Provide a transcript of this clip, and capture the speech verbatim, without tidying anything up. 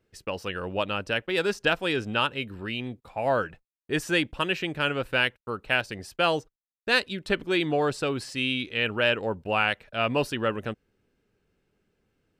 Spellslinger or whatnot deck. But yeah, this definitely is not a green card. This is a punishing kind of effect for casting spells that you typically more so see in red or black, uh, mostly red when it comes